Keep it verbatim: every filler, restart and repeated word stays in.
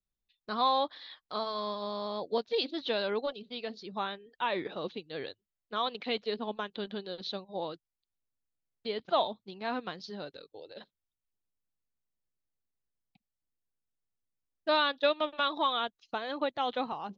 然后，呃，我自己是觉得，如果你是一个喜欢爱与和平的人，然后你可以接受慢吞吞的生活节奏，你应该会蛮适合德国的。对啊，就慢慢晃啊，反正会到就好啊。